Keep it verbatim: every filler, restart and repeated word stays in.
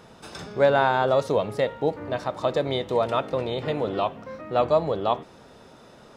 เวลาเราสวมเสร็จปุ๊บนะครับเขาจะมีตัวน็อตตรงนี้ให้หมุนล็อกเราก็หมุนล็อก